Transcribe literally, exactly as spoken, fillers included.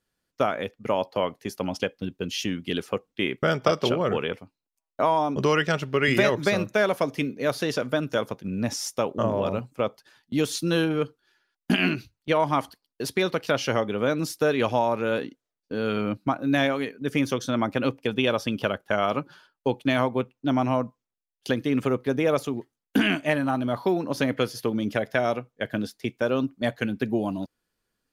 ett bra tag tills de har släppt typ en tjugo eller fyrtio. Vänta ett år. På det, ja, och då är det kanske på rea vä- också. Vänta i alla fall till, jag säger så här, vänta i alla fall till nästa ja. år. För att just nu, jag har haft, spelet har kraschat höger och vänster. Jag har, uh, man, när jag, det finns också när man kan uppgradera sin karaktär. Och när, jag har gått, när man har slängt in för att uppgradera så är det en animation. Och sen plötsligt stod min karaktär, jag kunde titta runt, men jag kunde inte gå någon.